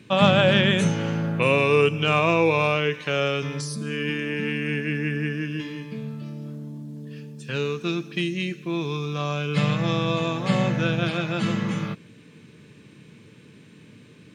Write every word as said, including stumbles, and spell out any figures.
but now I can see. Tell the people I love them